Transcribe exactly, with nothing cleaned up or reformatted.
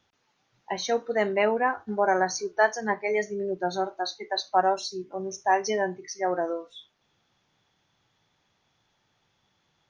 Això ho podem veure vora les ciutats en aquelles diminutes hortes fetes per oci o nostàlgia d'antics llauradors.